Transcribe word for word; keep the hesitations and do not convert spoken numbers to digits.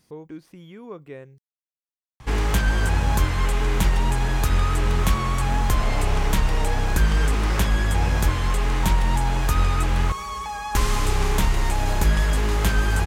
Hope to see you again.